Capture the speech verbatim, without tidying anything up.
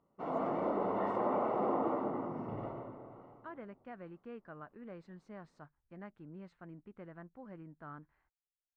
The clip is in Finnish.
Adele käveli keikalla yleisön seassa ja näki miesfanin pitelevän puhelintaan.